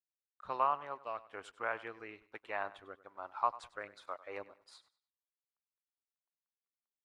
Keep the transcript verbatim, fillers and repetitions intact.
Colonial doctors gradually began to recommend hot springs for ailments.